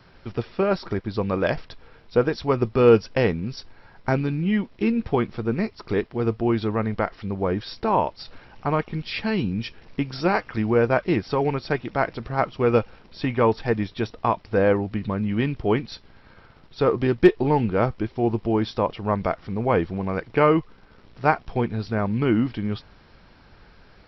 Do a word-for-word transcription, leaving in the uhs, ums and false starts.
of the first clip is on the left, so that's where the birds ends, and the new in point for the next clip, where the boys are running back from the wave, starts. And I can change exactly where that is. So I want to take it back to perhaps where the seagull's head is just up there will be my new in point. So it'll be a bit longer before the boys start to run back from the wave. And when I let go, that point has now moved, and you'll